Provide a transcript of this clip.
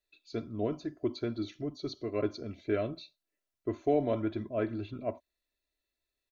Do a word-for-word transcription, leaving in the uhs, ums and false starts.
sind neunzig Prozent des Schmutzes bereits entfernt, bevor man mit dem eigentlichen Abfall